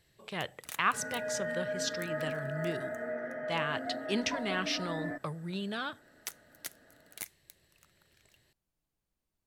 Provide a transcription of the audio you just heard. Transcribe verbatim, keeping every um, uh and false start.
Look at aspects of the history that are new, that international arena